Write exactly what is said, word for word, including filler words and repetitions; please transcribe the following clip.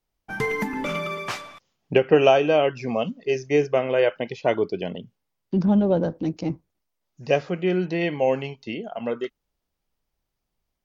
Doctor লাইলা Arjuman, SBS বাংলায় আপনাকে স্বাগত জানাই। ধন্যবাদ আপনাকে। ড্যাফোডিল ডে মর্নিং টি আমরা